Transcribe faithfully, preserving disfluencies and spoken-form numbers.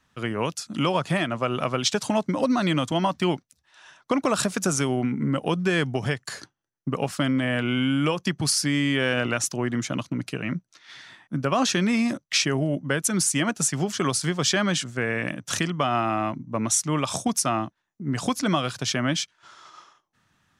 ריות, לא רק הן, אבל, אבל שתי תכונות מאוד מעניינות. הוא אמר, תראו, קודם כל החפץ הזה הוא מאוד בוהק, באופן לא טיפוסי לאסטרואידים שאנחנו מכירים. דבר שני, כשהוא בעצם סיים את הסיבוב שלו סביב השמש, והתחיל במסלול החוצה, מחוץ למערכת השמש,